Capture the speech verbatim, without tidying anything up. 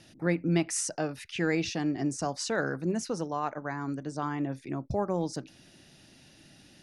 great mix of curation and self-serve. And this was a lot around the design of, you know, portals and